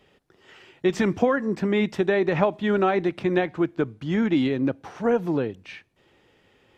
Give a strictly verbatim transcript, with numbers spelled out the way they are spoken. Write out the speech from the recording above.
It's important to me today to help you and I to connect with the beauty and the privilege